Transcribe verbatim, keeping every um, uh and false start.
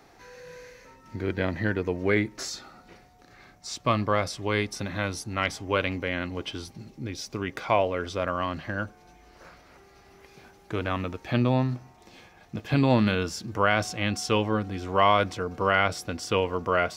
Go down here to the weights. Spun brass weights, and it has nice wedding band, which is these three collars that are on here. Go down to the pendulum. The pendulum is brass and silver. These rods are brass, then silver, brass,